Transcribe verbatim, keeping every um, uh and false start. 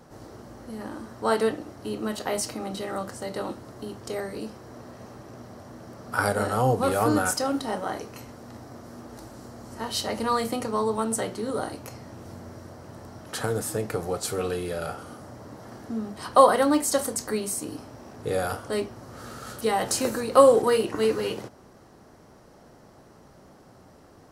Yeah. Well, I don't eat much ice cream in general because I don't eat dairy. I don't but know, what beyond that. What foods don't I like? Gosh, I can only think of all the ones I do like. I'm trying to think of what's really... Uh... Hmm. Oh, I don't like stuff that's greasy. Yeah. Like, yeah, too greasy. Oh, wait, wait, wait.